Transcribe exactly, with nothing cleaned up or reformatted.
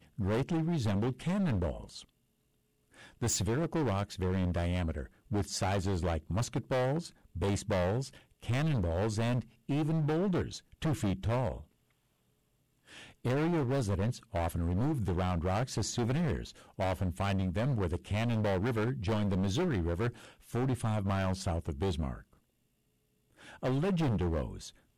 greatly resembled cannonballs. The spherical rocks vary in diameter, with sizes like musket balls, baseballs, cannonballs, and even boulders, two feet tall. Area residents often removed the round rocks as souvenirs, often finding them where the Cannonball River joined the Missouri River forty-five miles south of Bismarck. A legend arose,